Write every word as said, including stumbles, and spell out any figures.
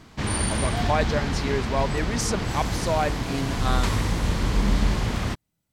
I've got Kai Jones here as well. There is some upside in um,